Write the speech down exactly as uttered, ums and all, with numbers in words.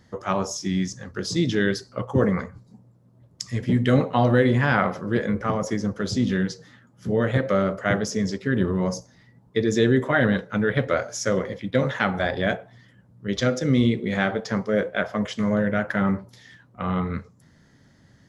policies and procedures accordingly. If you don't already have written policies and procedures for HIPAA privacy and security rules, it is a requirement under HIPAA. So if you don't have that yet, reach out to me. We have a template at functional lawyer dot com. Um,